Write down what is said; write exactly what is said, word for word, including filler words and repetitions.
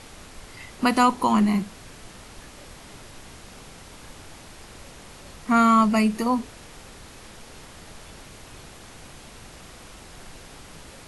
बताओ कौन है। हाँ भाई तो